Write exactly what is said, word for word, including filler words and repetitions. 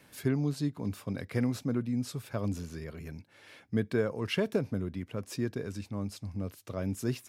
Filmmusik und von Erkennungsmelodien zu Fernsehserien. Mit der Old Shatterhand Melodie platzierte er sich neunzehnhundertdreiundsechzig